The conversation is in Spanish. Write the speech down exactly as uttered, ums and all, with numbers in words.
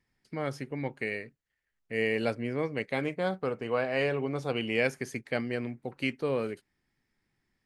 más así como que eh, las mismas mecánicas, pero te digo, hay, hay algunas habilidades que sí cambian un poquito.